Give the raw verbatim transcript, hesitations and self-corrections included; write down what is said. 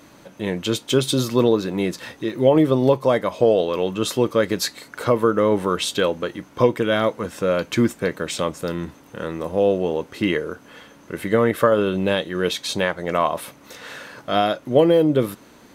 you know, just just as little as it needs. It won't even look like a hole. It'll just look like it's covered over still, but you poke it out with a toothpick or something and the hole will appear. But if you go any farther than that, you risk snapping it off. Uh, one end of